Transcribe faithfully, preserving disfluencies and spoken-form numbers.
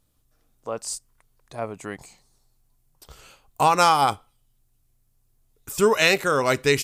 Let's have a drink. On uh through Anchor, like they